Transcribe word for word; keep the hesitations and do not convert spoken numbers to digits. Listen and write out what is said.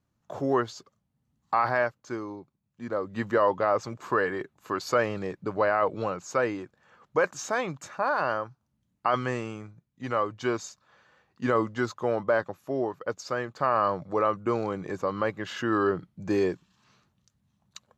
course, I have to, you know, give y'all guys some credit for saying it the way I want to say it. But at the same time, I mean, you know, just, you know, just going back and forth. At the same time, what I'm doing is I'm making sure that